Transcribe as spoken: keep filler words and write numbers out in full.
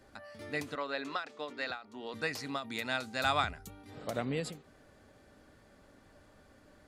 dentro del marco de la duodécima Bienal de La Habana. Para mí es